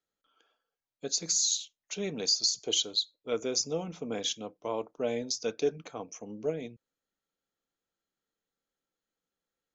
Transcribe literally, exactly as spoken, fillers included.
It's extremely suspicious that there's no information about brains that didn't come from a brain.